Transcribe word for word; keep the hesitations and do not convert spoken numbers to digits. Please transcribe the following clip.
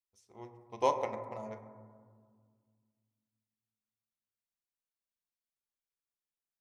بس قول، متوقع انك تكون عارفها.